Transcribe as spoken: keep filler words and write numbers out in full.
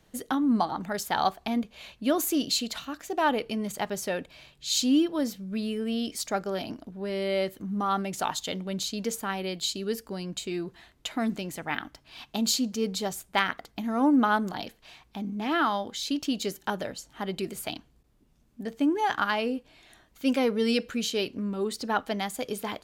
is a mom herself, and you'll see she talks about it in this episode. She was really struggling with mom exhaustion when she decided she was going to turn things around, and she did just that in her own mom life, and now she teaches others how to do the same. The thing that I think I really appreciate most about Vanessa is that